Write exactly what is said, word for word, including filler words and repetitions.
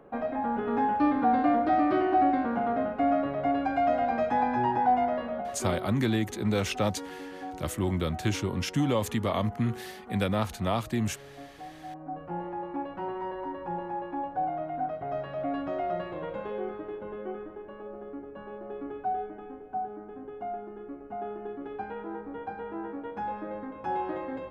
Sei angelegt in der Stadt. Da flogen dann Tische und Stühle auf die Beamten. In der Nacht nach dem Spiel